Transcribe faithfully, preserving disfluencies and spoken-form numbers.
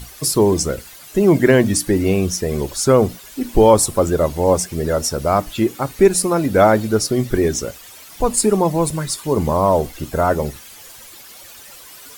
Souza. Tenho grande experiência em locução e posso fazer a voz que melhor se adapte à personalidade da sua empresa. Pode ser uma voz mais formal, que traga um